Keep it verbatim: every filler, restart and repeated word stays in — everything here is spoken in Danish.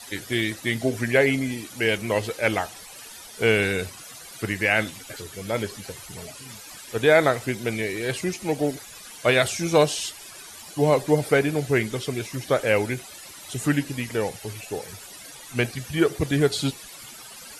det, det, det er en god film. Jeg er enig med, at den også er lang. Øh, fordi det er, altså, den er næsten tre timer lang. Så det er en lang film, men jeg, jeg synes, den var god. Og jeg synes også, du har, du har fat i nogle pointer, som jeg synes, der er ærgerligt. Selvfølgelig kan de ikke lave om på historien. Men de bliver på det her tidspunkt